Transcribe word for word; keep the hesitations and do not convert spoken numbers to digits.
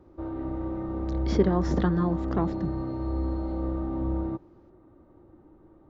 сериал страна лавкрафта